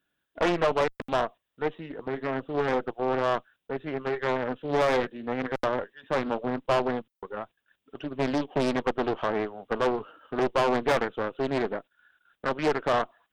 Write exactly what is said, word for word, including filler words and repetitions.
အဲ့ဒီနောက်ပိုင်းမှာလက်ရှိအမေရိကန်အစိုးရရဲ့သဘောထားလက်ရှိအမေရိကန်အစိုးရရဲ့ဒီနိုင်ငံကကိစ္စမှာဝင်ပါဝင်ပေါ့ဗျာအထူးသဖြင့်လူခွင့်ရေးနဲ့ပတ်သက်လို့ဟာတွေကိုဘယ်လိုဘယ်လိုပါဝင်ကြလဲဆိုတာဆွေးနွေးကြတာနောက်ပြီးတော့တစ်ခါ